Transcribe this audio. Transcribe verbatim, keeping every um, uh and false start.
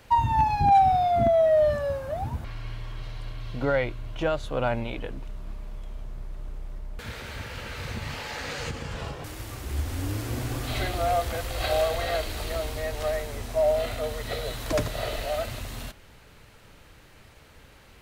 Great, just what I needed.